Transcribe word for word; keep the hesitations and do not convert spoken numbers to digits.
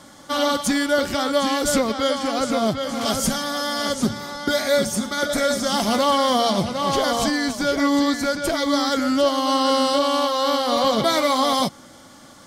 تین خلاص و بزنم قسم به عصمت زهرا کسی ز روز تولد مرا